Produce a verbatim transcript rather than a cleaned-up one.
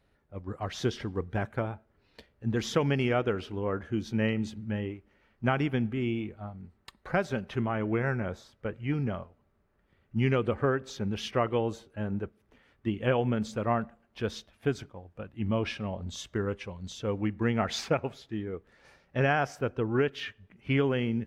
of our sister Rebecca. And there's so many others, Lord, whose names may not even be um, present to my awareness, but you know. You know the hurts and the struggles and the, the ailments that aren't just physical, but emotional and spiritual. And so we bring ourselves to you and ask that the rich healing